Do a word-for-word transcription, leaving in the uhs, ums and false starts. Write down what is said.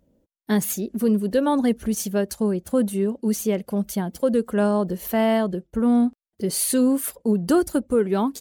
Ainsi, vous ne vous demanderez plus si votre eau est trop dure ou si elle contient trop de chlore, de fer, de plomb, de soufre ou d'autres polluants